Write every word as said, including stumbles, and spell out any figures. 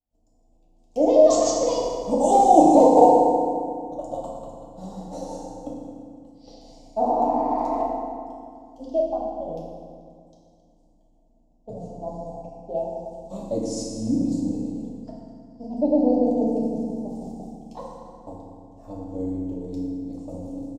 Excuse me. How very dirty, make fun of me.